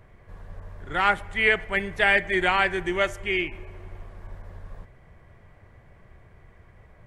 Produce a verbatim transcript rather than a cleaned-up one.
राष्ट्रीय पंचायती राज दिवस की